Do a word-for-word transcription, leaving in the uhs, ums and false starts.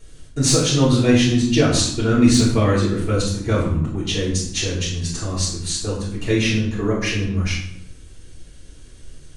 And such an observation is just, but only so far as it refers to the government, which aids the Church in its task of stultification and corruption in Russia.